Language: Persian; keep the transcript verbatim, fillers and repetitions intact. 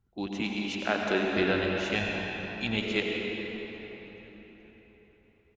قوطی هیچ عطاری پیدا نمیشه. اینه که